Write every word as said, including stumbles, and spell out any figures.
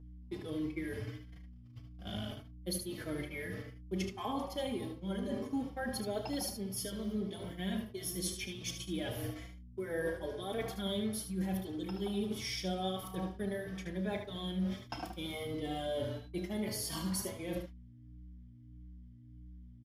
to go into your uh, S D card here, which I'll tell you, one of the cool parts about this, and some of them don't have, is this change T F, where a lot of times you have to literally shut off the printer, turn it back on, and uh, it kind of sucks that you have